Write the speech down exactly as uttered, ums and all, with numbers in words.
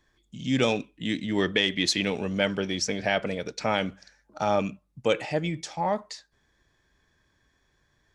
you don't, you, you were a baby, so you don't remember these things happening at the time. Um, but have you talked